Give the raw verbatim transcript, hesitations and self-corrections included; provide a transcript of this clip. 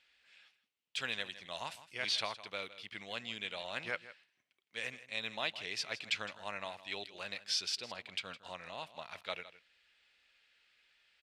turning everything off. Yes. We've talked about keeping one unit on. Yep. And, and in my case, I can turn on and off the old Lennox system. I can turn on and off. My, I've got it